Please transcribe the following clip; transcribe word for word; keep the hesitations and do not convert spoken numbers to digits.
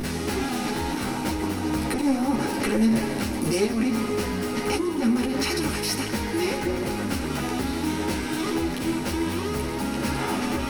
그래요. 그러면 내일 우리 팬님 양말을 찾으러 갑시다. 네.